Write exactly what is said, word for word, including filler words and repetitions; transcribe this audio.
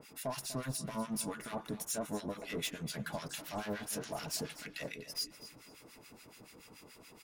Phosphorus bombs were dropped at several locations and caused fires that lasted for days.